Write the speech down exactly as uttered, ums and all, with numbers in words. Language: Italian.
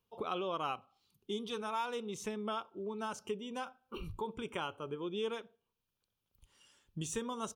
Allora, in generale mi sembra una schedina complicata, devo dire. Mi sembra una